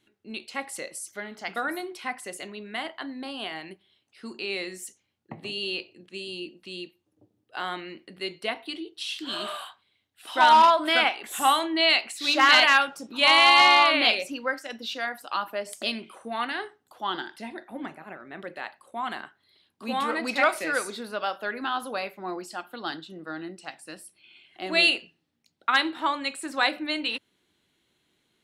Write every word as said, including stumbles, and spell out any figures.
New Texas. Vernon, Texas. Vernon, Texas. And we met a man who is the, the, the, um, the deputy chief. From, Paul Nix. From Paul Nix. We Shout met. out to Paul Yay. Nix. He works at the sheriff's office. In Quanah? Quanah. Did I re- oh my God, I remembered that. Quanah. We, Quanah, dro- we drove through it, which was about thirty miles away from where we stopped for lunch in Vernon, Texas. And Wait, we- I'm Paul Nix's wife, Mindy.